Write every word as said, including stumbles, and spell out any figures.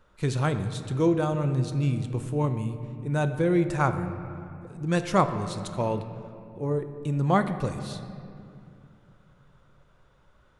His Highness to go down on his knees before me in that very tavern, the Metropolis it's called, or in the marketplace.